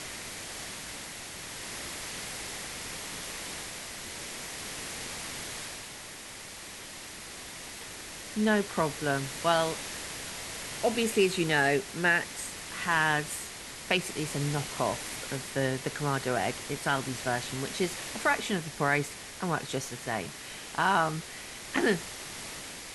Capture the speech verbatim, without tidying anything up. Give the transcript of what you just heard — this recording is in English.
No problem. Well, obviously, as you know, Matt has basically it's a knockoff of the, the Kamado egg. It's Aldi's version, which is a fraction of the price and works just the same. Um,